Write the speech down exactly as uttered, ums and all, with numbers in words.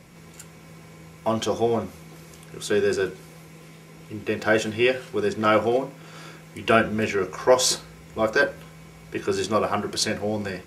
onto horn. You'll see there's a indentation here where there's no horn. You don't measure across like that because there's not one hundred percent horn there.